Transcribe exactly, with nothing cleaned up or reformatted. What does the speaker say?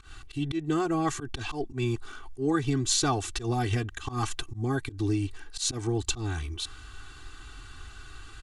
He did not offer to help me or himself till I had coughed markedly several times.